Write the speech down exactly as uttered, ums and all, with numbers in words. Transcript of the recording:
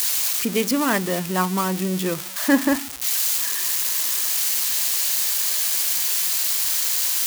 pideci vardı, lahmacuncu.